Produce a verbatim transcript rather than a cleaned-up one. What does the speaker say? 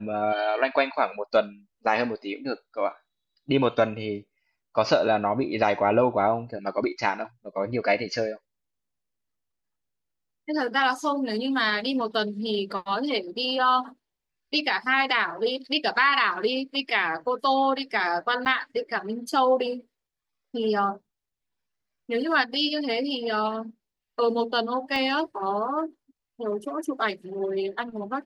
mà loanh quanh khoảng một tuần, dài hơn một tí cũng được cậu ạ. Đi một tuần thì có sợ là nó bị dài quá lâu quá không? Kiểu mà có bị chán không? Nó có nhiều cái để chơi không? Thế thật ra là không, nếu như mà đi một tuần thì có thể đi ờ, đi cả hai đảo đi, đi cả ba đảo đi, đi cả Cô Tô, đi cả Quan Lạn, đi cả Minh Châu đi. Thì ờ, nếu như mà đi như thế thì ờ, ở một tuần ok á, có nhiều chỗ chụp ảnh rồi ăn uống các